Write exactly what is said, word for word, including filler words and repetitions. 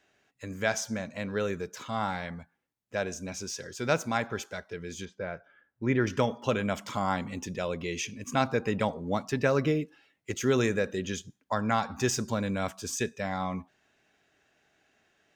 investment and really the time that is necessary. So that's my perspective, is just that leaders don't put enough time into delegation. It's not that they don't want to delegate. It's really that they just are not disciplined enough to sit down